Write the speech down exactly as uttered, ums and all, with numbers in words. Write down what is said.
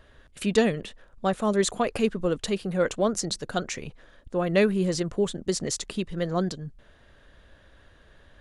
If you don't, my father is quite capable of taking her at once into the country, though I know he has important business to keep him in London."